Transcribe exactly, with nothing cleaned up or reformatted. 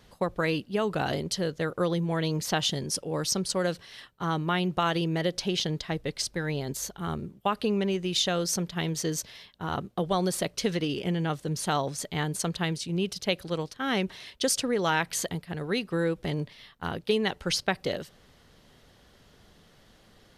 incorporate yoga into their early morning sessions or some sort of uh, mind-body meditation type experience. Um, walking many of these shows sometimes is um, a wellness activity in and of themselves, and sometimes you need to take a little time just to relax and kind of regroup and uh, gain that perspective.